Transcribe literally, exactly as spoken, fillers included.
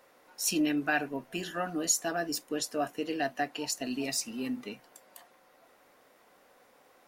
Sin embargo, Pirro no estaba dispuesto a hacer el ataque hasta el día siguiente.